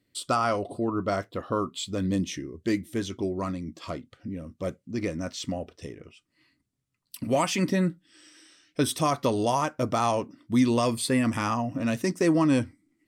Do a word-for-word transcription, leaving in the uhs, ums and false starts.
style quarterback to Hurts than Minshew, a big physical running type, you know, but again, that's small potatoes. Washington has talked a lot about we love Sam Howell, and I think they want to